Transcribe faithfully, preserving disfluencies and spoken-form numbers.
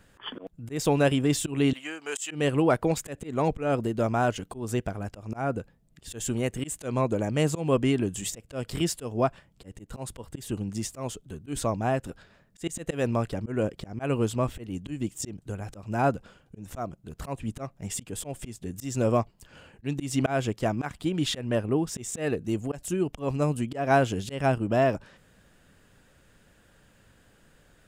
Dès son arrivée sur les lieux, M. Merlot a constaté l'ampleur des dommages causés par la tornade. Il se souvient tristement de la maison mobile du secteur Christ-Roi qui a été transportée sur une distance de deux cents mètres. C'est cet événement qui a, qui a malheureusement fait les deux victimes de la tornade, une femme de trente-huit ans ainsi que son fils de dix-neuf ans. L'une des images qui a marqué Michel Merlot, c'est celle des voitures provenant du garage Gérard Hubert